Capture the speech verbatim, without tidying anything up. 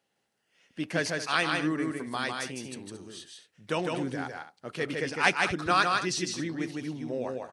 Because, because I'm, I'm rooting, rooting for my, my team, team to lose. Don't, Don't do that, that. Okay? Because, because I, I could not disagree with you more.